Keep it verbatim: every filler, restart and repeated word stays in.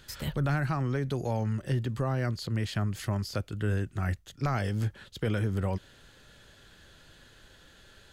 Det. Och det här handlar ju då om Aidy Bryant som är känd från Saturday Night Live, spelar huvudroll.